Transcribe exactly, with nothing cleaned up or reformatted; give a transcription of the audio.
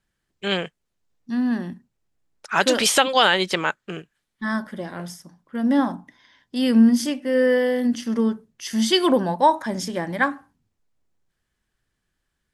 응. 음, 아주 그, 비싼 건 아니지만, 응. 아, 그래, 알았어. 그러면 이 음식은 주로 주식으로 먹어? 간식이 아니라?